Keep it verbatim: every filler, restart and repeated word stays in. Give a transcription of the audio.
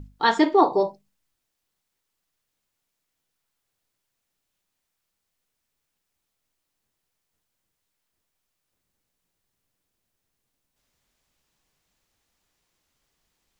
Hace poco.